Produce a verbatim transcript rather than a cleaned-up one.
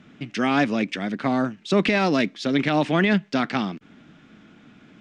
Drive, like drive a car. SoCal, like Southern California dot com.